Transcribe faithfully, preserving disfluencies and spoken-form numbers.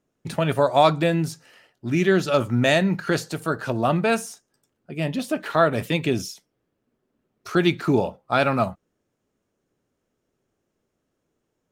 twenty-four Ogdens, Leaders of Men, Christopher Columbus. Again, just a card I think is pretty cool. I don't know.